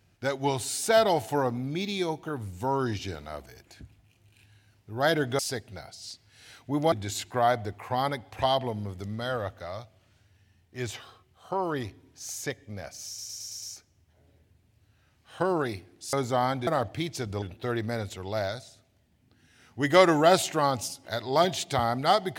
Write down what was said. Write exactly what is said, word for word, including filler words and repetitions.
that will settle for a mediocre version of it. The writer goes, sickness. We want to describe the chronic problem of America is hurry sickness. Hurry goes on to get our pizza delivered in thirty minutes or less. We go to restaurants at lunchtime, not because